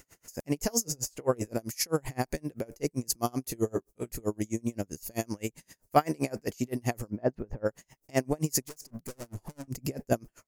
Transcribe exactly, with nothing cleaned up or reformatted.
And he tells us a story that I'm sure happened about taking his mom to a, to a reunion of his family, finding out that she didn't have her meds with her, and when he suggested going home to get them,